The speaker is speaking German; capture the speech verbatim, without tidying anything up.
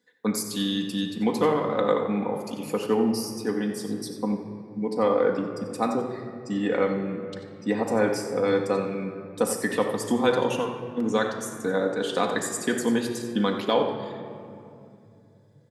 Und die die die Mutter, äh, um auf die Verschwörungstheorien zurückzukommen, Mutter äh, die die Tante, die, ähm die hat halt, äh, dann das geglaubt, was du halt auch schon gesagt hast, der der Staat existiert so nicht, wie man glaubt.